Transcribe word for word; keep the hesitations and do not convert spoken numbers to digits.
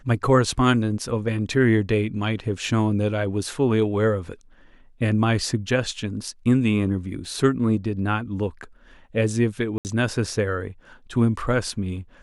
My correspondence of anterior date might have shown that I was fully aware of it, and my suggestions in the interview certainly did not look as if it was necessary to impress me